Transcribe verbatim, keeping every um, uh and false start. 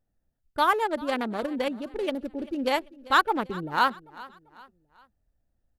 காலாவதியான மருந்த எப்படி எனக்கு குடுத்தீங்க? பாக்க மாட்டீங்களா?